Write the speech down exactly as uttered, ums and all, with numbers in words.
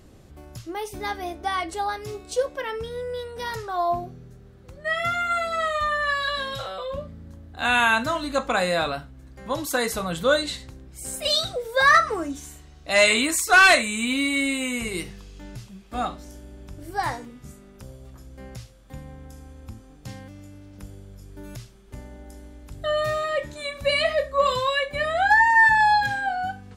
Mas na verdade ela mentiu pra mim e me enganou. Não! Ah, não liga pra ela. Vamos sair só nós dois? Sim, vamos! É isso aí! Vamos! Vamos! Ah, que vergonha!